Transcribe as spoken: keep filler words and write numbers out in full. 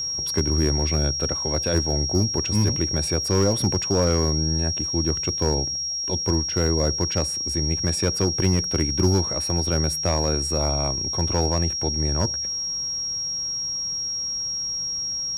tropské druhy je možné teda chovať aj vonku počas mm. teplých mesiacov. Ja už som počul aj o nejakých ľuďoch, čo to odporúčajú aj počas zimných mesiacov pri niektorých druhoch a samozrejme stále za kontrolovaných podmienok.